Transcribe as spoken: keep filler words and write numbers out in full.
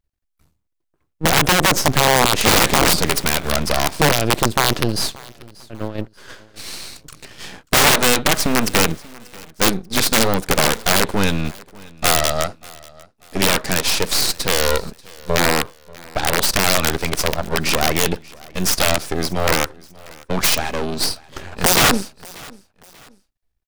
No, I think that's the power issue. Yeah, because gets mad, runs off. Yeah, because Matt is annoyed. But yeah, the Buxom one's good. But just another one with good art. I like when uh, the art kind of shifts to more battle style and everything gets a lot more jagged and stuff. There's more more shadows and stuff.